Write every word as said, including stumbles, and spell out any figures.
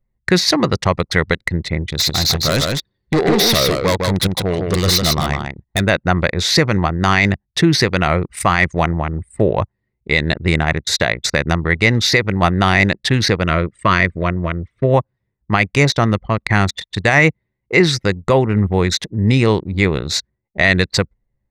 because some of the topics are a bit contentious, I suppose. You're also welcome to call the listener line, and that number is seven one nine, two seven zero, five one one four in the United States. That number again, seven one nine, two seven zero, five one one four. My guest on the podcast today is the golden-voiced Neil Ewers, and it's a